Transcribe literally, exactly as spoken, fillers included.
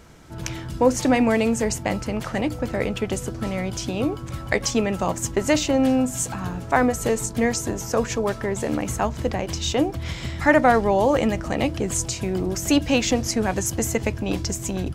Most of my mornings are spent in clinic with our interdisciplinary team. Our team involves physicians, uh, pharmacists, nurses, social workers, and myself, the dietitian. Part of our role in the clinic is to see patients who have a specific need to see